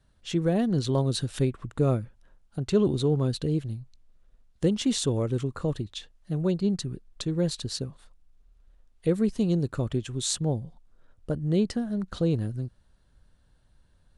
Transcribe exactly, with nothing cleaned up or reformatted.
She ran as long as her feet would go, until it was almost evening. Then she saw a little cottage, and went into it to rest herself. Everything in the cottage was small, but neater and cleaner than